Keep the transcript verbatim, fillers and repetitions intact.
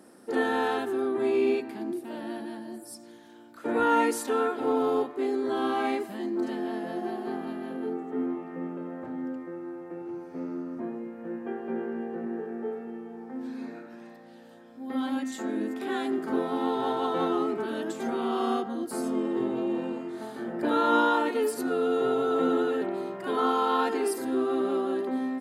Ever we confess Christ our hope in life and death. What truth can calm the troubled soul? God is good.